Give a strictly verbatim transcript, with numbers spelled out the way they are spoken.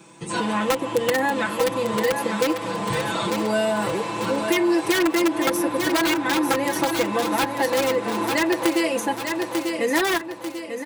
معاملاتي كلها مع اخواتي الولاد في البيت و... وكان كان بنت بس كنت بلعب معاهم اللي هي صافية برضه، عارفة اللي هي لعبة ابتدائي صح؟ لعبة ابتدائي انما